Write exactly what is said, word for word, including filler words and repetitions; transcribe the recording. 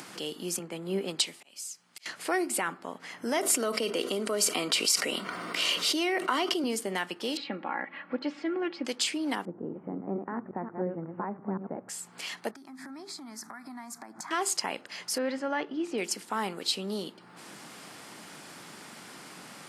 navigate using the new interface. For example, let's locate the invoice entry screen. Here, I can use the navigation bar, which is similar to the tree navigation in Acrobat version five point six. But the information is organized by task type, so it is a lot easier to find what you need.